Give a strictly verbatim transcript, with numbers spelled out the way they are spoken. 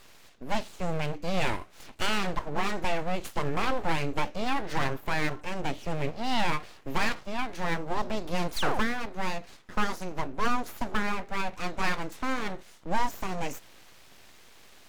the human ear. And when they reach the membrane, the eardrum found in the human ear, that eardrum will begin to vibrate, causing the bones to vibrate, and that in turn will send a